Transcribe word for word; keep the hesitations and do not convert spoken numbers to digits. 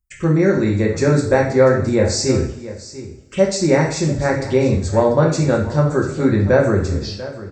Premier League at Joe's Backyard D F C. Catch the action-packed games while munching on comfort food and beverages.